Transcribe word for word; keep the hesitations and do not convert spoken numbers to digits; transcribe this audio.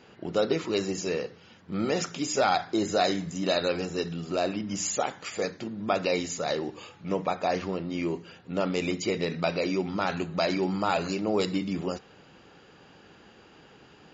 Autant des frères et sœurs, mais ce qui ça Esaïe dit là dans verset douze là, il dit ça fait toute bagaille ça yo, non pas qu'à joindre yo, non mais l'Éternel bagaille yo mal, ba yo maré non et délivrance.